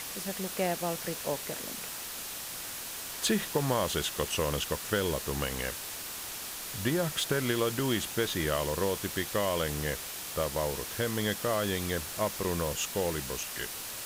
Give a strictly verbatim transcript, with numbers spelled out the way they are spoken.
Isät lukee Walfrid Åkerlund. Tsihko maasiskotsonesko kvellatumenge. Diak stellilla dui specialo rootipi kaalenge, ta vaurut hemminge kaajenge, apruno skooliboske.